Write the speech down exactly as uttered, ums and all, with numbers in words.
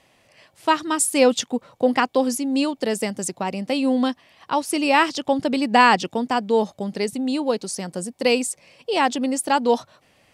Farmacêutico, com quatorze mil trezentas e quarenta e uma, auxiliar de contabilidade, contador, com treze mil oitocentos e três e administrador,